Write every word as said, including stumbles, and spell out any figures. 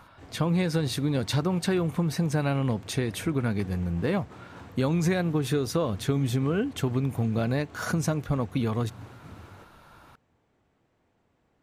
정혜선 씨군요. 자동차 용품 생산하는 업체에 출근하게 됐는데요. 영세한 곳이어서 점심을 좁은 공간에 큰 상 펴놓고 여러